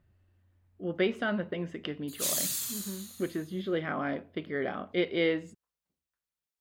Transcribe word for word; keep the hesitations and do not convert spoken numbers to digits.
Well, based on the things that give me joy, mm-hmm. which is usually how I figure it out, it is